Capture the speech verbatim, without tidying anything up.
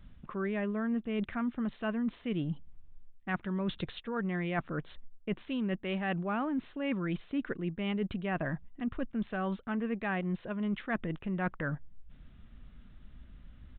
inquiry, I learned that they had come from a southern city. After most extraordinary efforts, it seemed that they had, while in slavery, secretly banded together and put themselves under the guidance of an intrepid conductor.